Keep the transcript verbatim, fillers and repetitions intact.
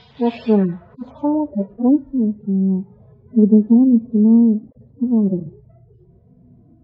Афина, почему ты спрашиваешь меня, когда я начинаю говорить?